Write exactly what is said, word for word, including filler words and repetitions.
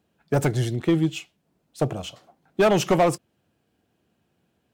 Jacek Nizinkiewicz, zapraszam. Janusz Kowalski.